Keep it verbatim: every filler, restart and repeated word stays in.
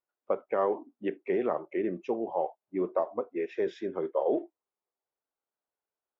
佛教葉暨南紀念中學要搭乜嘢車先去到